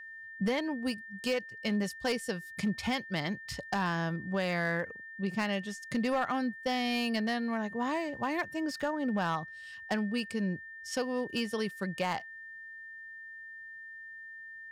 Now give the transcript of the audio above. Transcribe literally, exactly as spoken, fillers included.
then we get in this place of contentment um, where we kind of just can do our own thing. And then we're like, why, why aren't things going well? And we can so easily forget